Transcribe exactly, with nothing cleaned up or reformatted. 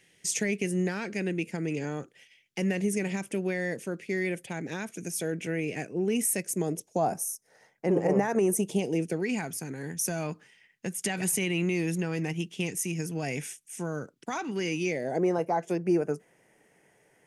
trach is not going to be coming out, and that he's going to have to wear it for a period of time after the surgery, at least six months plus. And, mm-hmm. and that means he can't leave the rehab center. So that's devastating news, knowing that he can't see his wife for probably a year. I mean, like actually be with his